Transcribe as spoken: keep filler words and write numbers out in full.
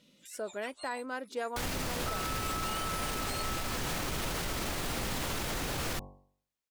सगळें टायमार जेवण मेळटा.